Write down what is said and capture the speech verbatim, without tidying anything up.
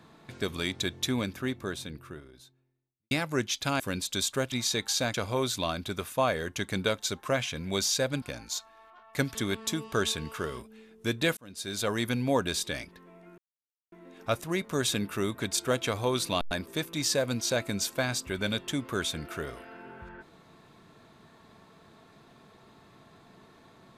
respectively to two and three person crews. The average time difference to stretch six such a hose line to the fire to conduct suppression was seven seconds. Compared to a two person crew, the differences are even more distinct. A three person crew could stretch a hose line fifty-seven seconds faster than a two person crew.